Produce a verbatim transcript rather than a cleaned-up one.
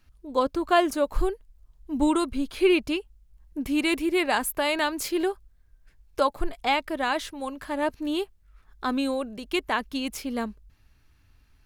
গতকাল যখন বুড়ো ভিখিরিটি ধীরে ধীরে রাস্তায় নামছিল, তখন একরাশ মনখারাপ নিয়ে আমি ওর দিকে তাকিয়ে ছিলাম।